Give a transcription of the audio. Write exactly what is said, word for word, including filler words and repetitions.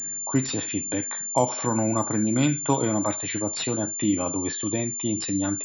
Quiz e feedback offrono un apprendimento e una partecipazione attiva dove studenti e insegnanti